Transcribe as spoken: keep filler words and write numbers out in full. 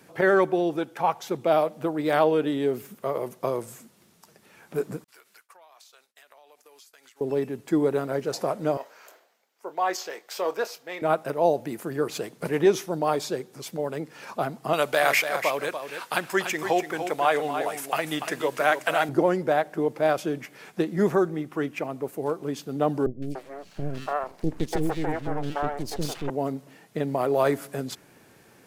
parable that talks about the reality of, of, of the, the, the cross and, and all of those things related to it. And I just thought, no, for my sake. So this may not at all be for your sake, but it is for my sake this morning. I'm unabashed, unabashed about, it. about it. I'm preaching, I'm preaching hope, hope into my into own my life. life. I need to I go need back, to go and back. I'm going back to a passage that you've heard me preach on before, at least a number of you. Um, it's the one in my life, and